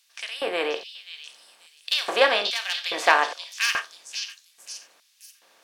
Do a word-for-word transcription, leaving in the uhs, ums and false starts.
credere. E ovviamente avrà pensato, ah,